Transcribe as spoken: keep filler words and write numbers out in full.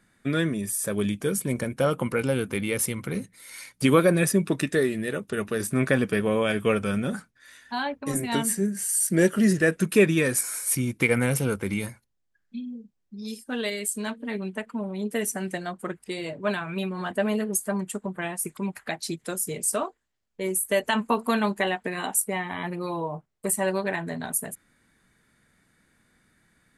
Uno de mis abuelitos le encantaba comprar la lotería siempre. Llegó a ganarse un poquito de dinero, pero pues nunca le pegó al gordo, ¿no? Ay, qué emoción. Entonces, me da curiosidad, ¿tú qué harías si te ganaras la lotería? Y- Híjole, es una pregunta como muy interesante, ¿no? Porque, bueno, a mi mamá también le gusta mucho comprar así como que cachitos y eso. Este, tampoco nunca le ha pegado hacia algo, pues algo grande, ¿no? O sea,